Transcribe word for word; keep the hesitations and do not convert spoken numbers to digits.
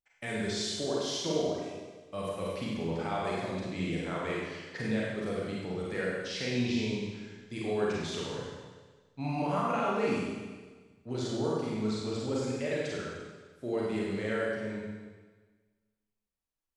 and the sports story of, of people, of how they come to be and how they connect with other people, that they're changing the origin story. Muhammad Ali was working, was, was, was an editor for the American